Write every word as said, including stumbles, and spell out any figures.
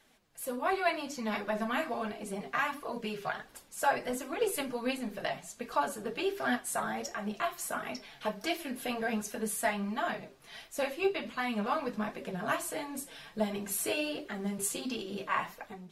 So why do I need to know whether my horn is in F or B flat? So there's a really simple reason for this, because the B flat side and the F side have different fingerings for the same note. So if you've been playing along with my beginner lessons, learning C and then C, D, E, F and